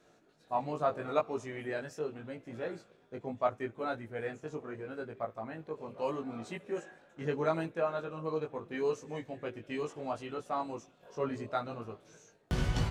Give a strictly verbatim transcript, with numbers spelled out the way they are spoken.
Vamos a tener la posibilidad en este dos mil veintiséis de compartir con las diferentes subregiones del departamento, con todos los municipios, y seguramente van a ser unos Juegos Deportivos muy competitivos, como así lo estábamos solicitando nosotros.